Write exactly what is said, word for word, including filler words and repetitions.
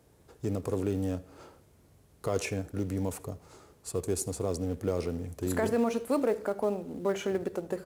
и направление Качи, Любимовка, соответственно, с разными пляжами. Это Каждый или... может выбрать, как он больше любит отдыхать.